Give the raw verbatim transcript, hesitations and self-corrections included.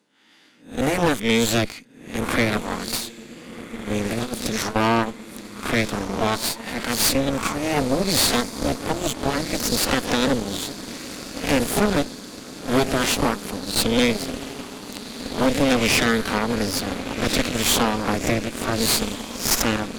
The name of music and creative arts. Being able to draw, create the robots, heck, I've seen them create a movie set with almost blankets and stuffed animals, and film it with our smartphones. It's amazing. One thing that we share in common is a particular song by David Ferguson, Stand Up